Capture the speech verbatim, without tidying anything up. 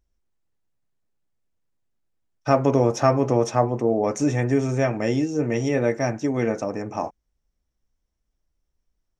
差不多，差不多，差不多。我之前就是这样没日没夜的干，就为了早点跑。